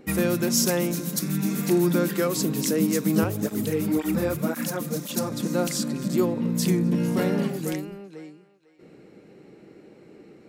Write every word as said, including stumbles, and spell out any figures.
Feel the same. All the girls seem to say every night, every day, you'll never have a chance with us, cause you're too friendly.